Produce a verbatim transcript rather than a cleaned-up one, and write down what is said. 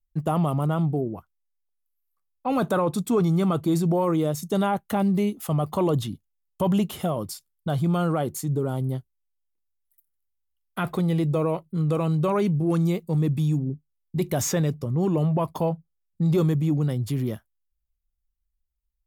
nta ama ama na mba ụwa. Ọ nwetara ọtụtụ onyinye maka ezigbo ọrụ ya site n'aka ndị pharmacology, public health na human rights doro anya. Akụnyeli dọrọ ndọrọ ndọrọ ịbụ onye omebe iwu dịka senetọ n'ụlọ mgbakọ ndị omebe iwu Naịjirịa.